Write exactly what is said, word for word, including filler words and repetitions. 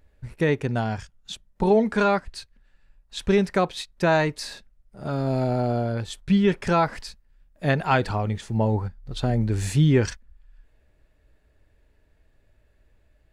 gekeken naar sprongkracht, sprintcapaciteit, uh, spierkracht en uithoudingsvermogen. Dat zijn de vier